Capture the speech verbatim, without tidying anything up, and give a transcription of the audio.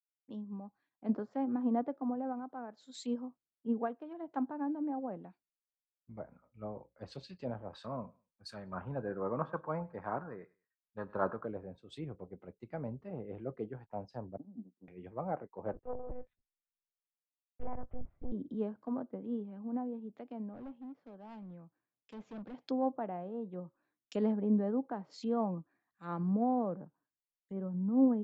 mismo. Entonces, imagínate cómo le van a pagar sus hijos, igual que ellos le están pagando a mi abuela. Bueno, lo eso sí tienes razón. O sea, imagínate, luego no se pueden quejar de del trato que les den sus hijos, porque prácticamente es lo que ellos están sembrando, que ellos van a recoger todo eso. Claro que sí. Y es como te dije, es una viejita que no les hizo daño, que siempre estuvo para ellos, que les brindó educación, amor, pero no,